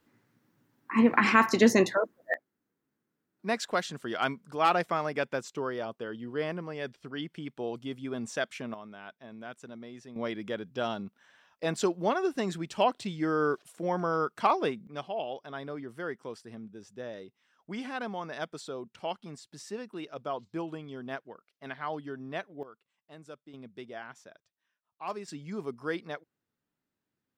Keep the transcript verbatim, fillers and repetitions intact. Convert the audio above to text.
I, I have to just interpret it. Next question for you. I'm glad I finally got that story out there. You randomly had three people give you inception on that, and that's an amazing way to get it done. And so one of the things we talked to your former colleague, Nehal, and I know you're very close to him this day, we had him on the episode talking specifically about building your network and how your network ends up being a big asset. Obviously, you have a great network.